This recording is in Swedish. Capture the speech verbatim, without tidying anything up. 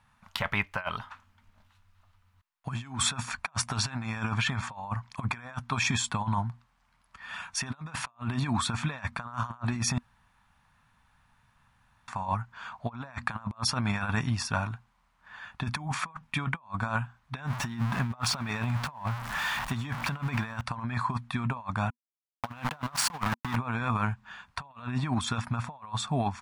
Kapitel. Och Josef kastade sig ner över sin far och grät och kysste honom. Sedan befallde Josef läkarna han hade i sin far, och läkarna balsamerade Israel. Det tog fyrtio dagar, den tid en balsamering tar. Egypterna begrät honom i sjuttio dagar. Och när denna sorgtid var över talade Josef med faraos hov